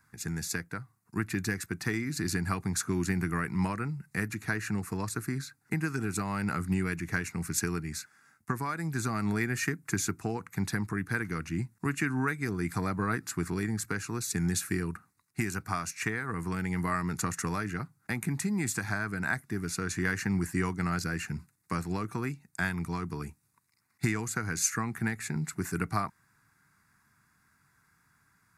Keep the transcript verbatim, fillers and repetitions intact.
It's in this sector. Richard's expertise is in helping schools integrate modern educational philosophies into the design of new educational facilities. Providing design leadership to support contemporary pedagogy, Richard regularly collaborates with leading specialists in this field. He is a past chair of Learning Environments Australasia and continues to have an active association with the organisation, both locally and globally. He also has strong connections with the Department